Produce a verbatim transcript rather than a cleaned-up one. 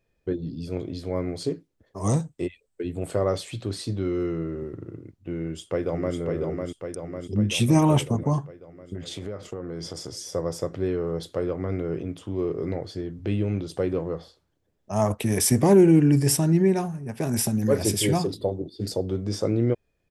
bah, ils ont, ils ont annoncé. Ouais. Et bah, ils vont faire la suite aussi de, de De Spider-Man, euh, Spider-Man, Spider-man, Le Spider-Man, multivers, là, je sais pas Spider-Man, quoi. Spider-Man. Multivers, tu vois, mais ça, ça, ça va s'appeler euh, Spider-Man euh, Into. Euh, non, c'est Beyond the Spider-Verse. Ah, ok. C'est pas le, le dessin animé, là? Il y a fait un dessin animé, Ouais, là. c'est C'est c'est- c'est celui-là? le sorte de, c'est le sorte de dessin animé.